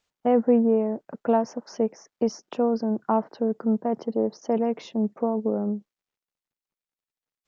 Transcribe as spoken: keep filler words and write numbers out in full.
Every year, a class of six is chosen after a competitive selection program.